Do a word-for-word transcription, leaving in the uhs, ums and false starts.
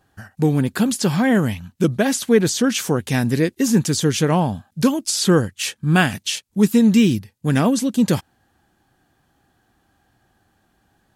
But when it comes to hiring, the best way to search for a candidate isn't to search at all. Don't search, match with Indeed. When I was looking to